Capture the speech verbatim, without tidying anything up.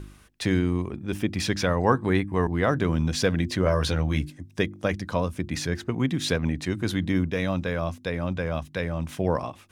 to the fifty-six hour work week where we are doing the seventy-two hours in a week. They like to call it fifty-six, but we do seventy-two because we do day on, day off, day on, day off, day on, four off.